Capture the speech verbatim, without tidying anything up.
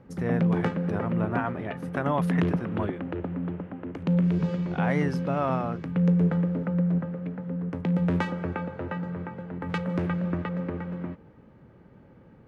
ستال، واحد رملة ناعمة، يعني في تنوع في حتة المية. عايز بقى